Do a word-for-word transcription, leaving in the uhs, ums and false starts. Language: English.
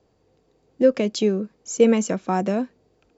look at you, same as your father